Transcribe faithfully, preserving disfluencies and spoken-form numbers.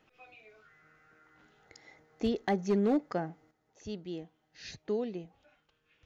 ты одинока тебе что ли